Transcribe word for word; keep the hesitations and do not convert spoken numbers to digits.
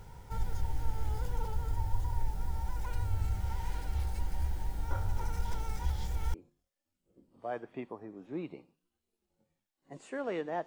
by the people he was reading. And surely in that